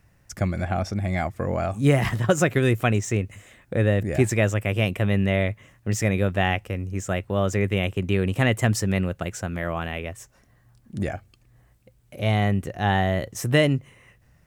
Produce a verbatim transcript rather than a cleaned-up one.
to come in the house and hang out for a while. Yeah, that was like a really funny scene where the yeah. pizza guy's like, I can't come in there. I'm just going to go back. And he's like, well, is there anything I can do? And he kind of tempts him in with like some marijuana, I guess. Yeah. And uh, so then